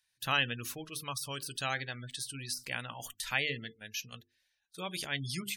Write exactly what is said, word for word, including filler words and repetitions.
teilen. Wenn du Fotos machst heutzutage, dann möchtest du dies gerne auch teilen mit Menschen. Und so habe ich einen YouTube